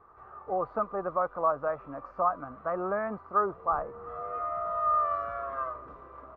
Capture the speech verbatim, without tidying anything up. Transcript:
or simply the vocalization, excitement. They learn through play.